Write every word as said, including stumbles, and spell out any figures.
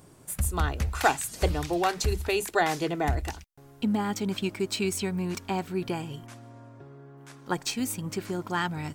Smile. Crest, the number one toothpaste brand in America. Imagine if you could choose your mood every day. Like choosing to feel glamorous